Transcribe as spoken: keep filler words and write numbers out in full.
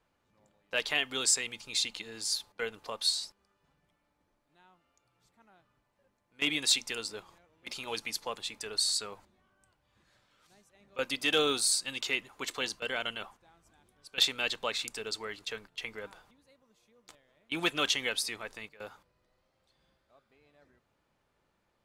that I can't really say Mew King Sheik is better than Plups. Maybe in the Sheik Dittos though. Mew King always beats Plup and Sheik Dittos, so. But do Dittos indicate which player is better? I don't know. Especially Magic like Sheik Dittos where you can chain grab. Even with no chain grabs too, I think. Uh,